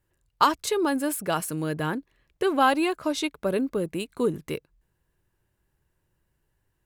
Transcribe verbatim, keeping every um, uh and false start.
اَتھ چھِ منٛزَس گاسہٕ مٲدان تہٕ واریاہ خۄشٕک پرنپٲتی کُلۍ تہِ۔